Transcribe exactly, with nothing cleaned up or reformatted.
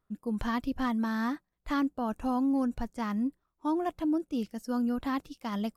กุมภาที่ผ่านมาท่านปอท้องโงนพระจันทร์ห้องรัฐมนตรีกระทรวงโยธาธิการและ